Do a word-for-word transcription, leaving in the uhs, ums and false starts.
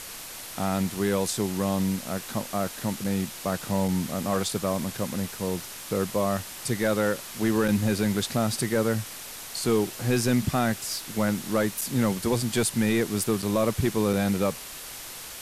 and we also run a, co a company back home, an artist development company called Third Bar. Together, we were in his English class together, so his impact went right, you know, it wasn't just me, it was there was a lot of people that ended up